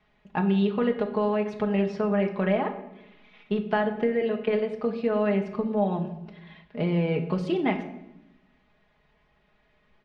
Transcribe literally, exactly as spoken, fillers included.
A mi hijo le tocó exponer sobre Corea y parte de lo que él escogió es como eh, cocina.